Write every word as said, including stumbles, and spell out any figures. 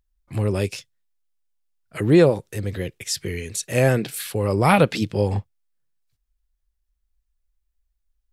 more like a real immigrant experience. And for a lot of people,